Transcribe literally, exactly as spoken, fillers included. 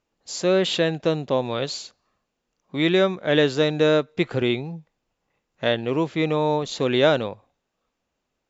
Sir Shenton Thomas, William Alexander Pickering, and Rufino Soliano.